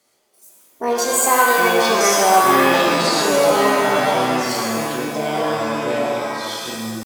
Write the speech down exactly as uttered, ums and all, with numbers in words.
When she saw the when she saw the